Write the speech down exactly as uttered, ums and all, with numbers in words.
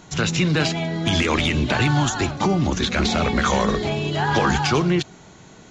nuestras tiendas y le orientaremos de cómo descansar mejor. Colchones